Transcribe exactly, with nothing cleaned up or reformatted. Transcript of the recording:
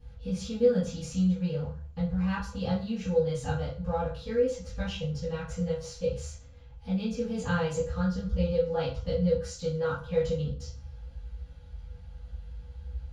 His humility seemed real, and perhaps the unusualness of it brought a curious expression to Maxineff's face, and into his eyes a contemplative light that Noakes did not care to meet.